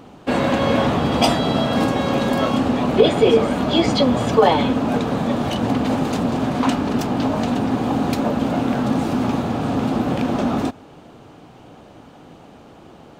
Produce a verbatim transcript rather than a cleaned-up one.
This is Euston Square.